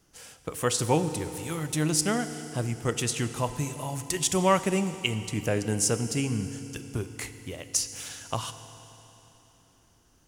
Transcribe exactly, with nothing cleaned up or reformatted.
But first of all, dear viewer, dear listener, have you purchased your copy of Digital Marketing in two thousand seventeen, the book, yet? Ah.